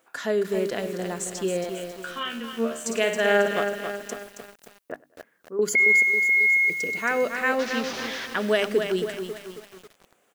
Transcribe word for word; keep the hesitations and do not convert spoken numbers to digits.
COVID over the last year kind of brought us together, but we're also, also, also, also, how, how have you, and where could we